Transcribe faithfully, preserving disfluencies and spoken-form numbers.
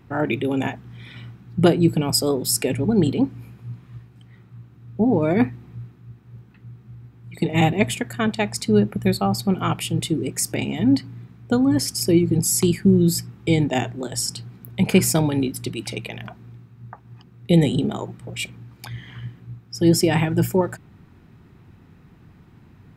We're already doing that. But you can also schedule a meeting, or you can add extra contacts to it, but there's also an option to expand the list so you can see who's in that list in case someone needs to be taken out in the email portion. So you'll see I have the four